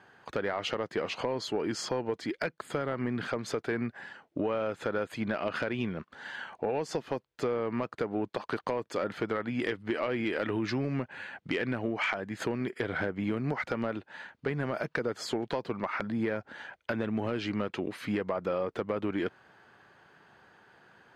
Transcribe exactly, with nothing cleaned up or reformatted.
مقتل عشرة أشخاص وإصابة أكثر من خمسة وثلاثين آخرين. ووصفت مكتب التحقيقات الفيدرالي إف بي آي الهجوم بأنه حادث إرهابي محتمل، بينما أكدت السلطات المحلية أن المهاجم توفي بعد تبادل